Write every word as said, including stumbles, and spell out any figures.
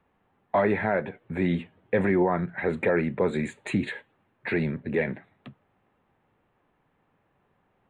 I had the everyone has Gary Buzzy's teeth dream again.